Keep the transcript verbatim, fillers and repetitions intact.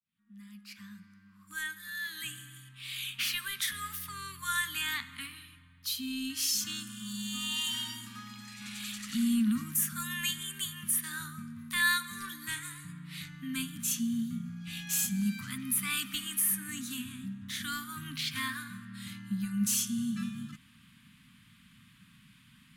那场婚礼是为祝福我俩而举行，一路从泥泞走到了美景，习惯在彼此眼中找勇气。